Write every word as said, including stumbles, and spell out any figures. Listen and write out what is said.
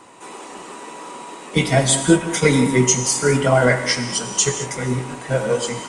It has good cleavage in three directions and typically occurs in